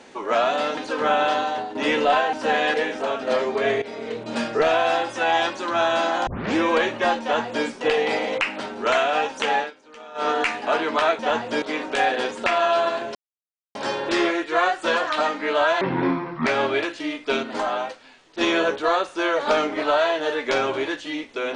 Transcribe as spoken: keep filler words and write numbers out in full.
Run, to run, Eliza is on her way. Run, Sam, to run, you ain't got that to say. Run, Sam, to run, on your mark, that to be best time. Till you draws their hungry line, girl with a cheat and high. Till you draws their hungry line, and a girl with a cheat and